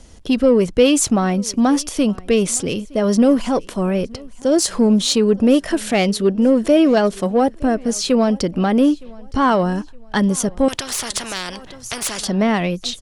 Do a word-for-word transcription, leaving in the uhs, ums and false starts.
People with base minds must think basely. There was no help for it. Those whom she would make her friends would know very well for what purpose she wanted money, power, and the support of such a man and such a marriage.